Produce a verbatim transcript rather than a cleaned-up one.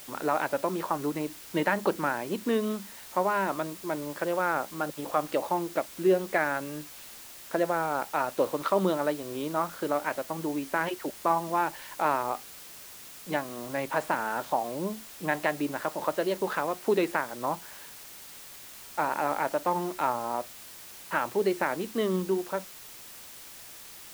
เราอาจจะต้องมีความรู้ในในด้านกฎหมายนิดนึงเพราะว่ามันมันเขาเรียกว่ามันมีความเกี่ยวข้องกับเรื่องการเขาเรียกว่าอ่าตรวจคนเข้าเมืองอะไรอย่างนี้เนาะคือเราอาจจะต้องดูวีซ่าให้ถูกต้องว่าอ่าอย่างในภาษาของงานการบินนะครับผมเขาจะเรียกลูกค้าว่าผู้โดยสารเนาะอ่าเราอาจจะต้องอ่าถามผู้โดยสารนิดนึงดู